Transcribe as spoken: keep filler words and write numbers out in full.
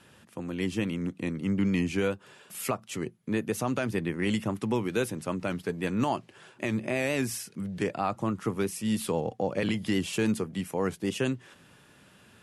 from Malaysia and, in, and Indonesia fluctuate. They, they're sometimes they're really comfortable with us and sometimes that they're not. And as there are controversies or, or allegations of deforestation,